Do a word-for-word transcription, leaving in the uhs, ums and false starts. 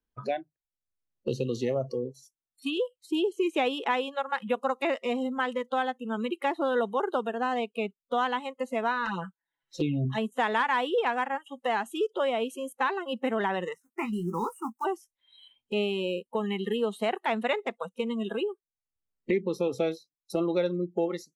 Bacán. Pues se los lleva a todos. Sí, sí, sí, sí, ahí, ahí normal. Yo creo que es mal de toda Latinoamérica eso de los bordos, ¿verdad? De que toda la gente se va a, sí. a instalar ahí, agarran su pedacito y ahí se instalan, y pero la verdad es peligroso, pues, eh, con el río cerca, enfrente, pues tienen el río. Sí, pues, o sea, son lugares muy pobres